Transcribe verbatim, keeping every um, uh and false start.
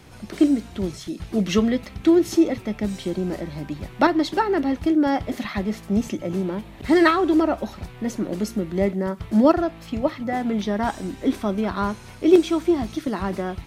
بكلمة تونسي وبجملة تونسي ارتكب جريمة إرهابية. بعد ما شبعنا بهالكلمة إثر حادثة نيس الأليمة، هنا نعودوا مرة أخرى نسمعوا باسم بلادنا مورط في واحدة من الجرائم الفظيعة اللي مشوا فيها كيف العادة